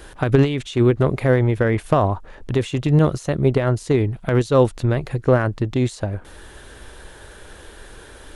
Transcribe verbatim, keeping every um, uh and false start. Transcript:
I believed she would not carry me very far, but if she did not set me down soon, I resolved to make her glad to do so.